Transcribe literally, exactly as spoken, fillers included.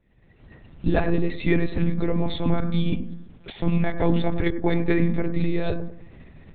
Las lesiones en el cromosoma Y son una causa frecuente de infertilidad.